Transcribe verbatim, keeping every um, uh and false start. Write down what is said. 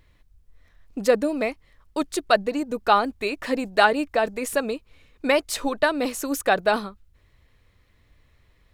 ਜਦੋਂ ਮੈਂ ਉੱਚ ਪੱਧਰੀ ਦੁਕਾਨ 'ਤੇ ਖ਼ਰੀਦਦਾਰੀ ਕਰਦੇ ਸਮੇਂ ਮੈਂ ਛੋਟਾ ਮਹਿਸੂਸ ਕਰਦਾ ਹਾਂ।